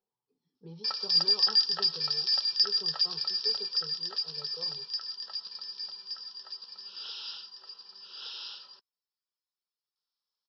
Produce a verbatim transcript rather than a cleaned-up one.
Mais Victor meurt accidentellement, laissant Sam pousser cette fraisier à la corne.